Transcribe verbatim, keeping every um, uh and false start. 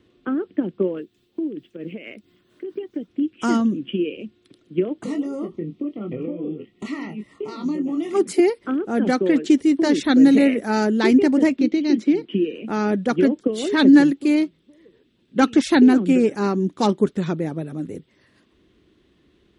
आपका call hold पर है, कृपया प्रतीक्षा कीजिए। হ্যালো, হ্যাঁ আমার মনে হচ্ছে ডক্টর চিত্রিতা সান্যালের লাইনটা বোধহয় কেটে গেছে। ডক্টর সান্যালকে ডক্টর সান্যালকে কল করতে হবে আবার আমাদের।